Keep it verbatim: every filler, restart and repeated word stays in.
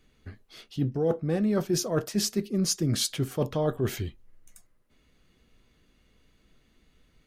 He brought many of his artistic instincts to photography.